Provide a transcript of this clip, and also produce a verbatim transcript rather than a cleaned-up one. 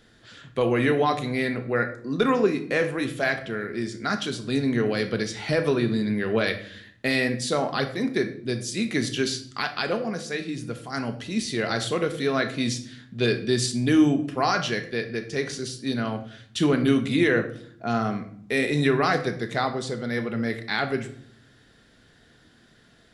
But where you're walking in, where literally every factor is not just leaning your way, but is heavily leaning your way. And so I think that, that Zeke is just, I, I don't want to say he's the final piece here. I sort of feel like he's the this new project that, that takes us, you know, to a new gear. Um, and you're right that the Cowboys have been able to make average